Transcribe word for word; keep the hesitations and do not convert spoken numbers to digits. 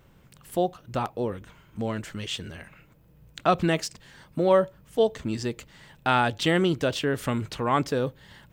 folk dot org. More information there. Up next, more folk music. Uh, Jeremy Dutcher from Toronto